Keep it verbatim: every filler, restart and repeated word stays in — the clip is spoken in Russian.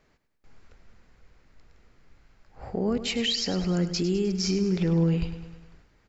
хочешь завладеть землей?